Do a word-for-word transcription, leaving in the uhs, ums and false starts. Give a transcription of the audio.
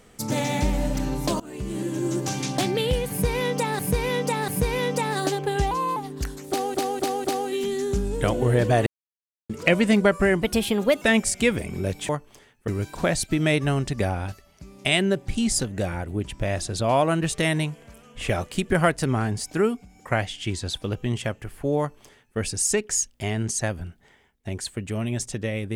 Don't worry about it. Everything by prayer and petition with thanksgiving. Let your requests be made known to God, and the peace of God, which passes all understanding, shall keep your hearts and minds through Christ Jesus. Philippians chapter four, verses six and seven. Thanks for joining us today.